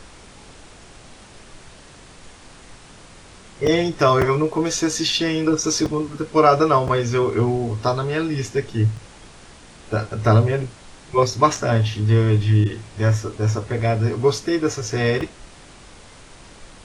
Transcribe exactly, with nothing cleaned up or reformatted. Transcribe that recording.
É, então, eu não comecei a assistir ainda essa segunda temporada, não, mas eu, eu tá na minha lista aqui. Tá, tá na minha. Gosto bastante de, de- dessa, dessa pegada. Eu gostei dessa série.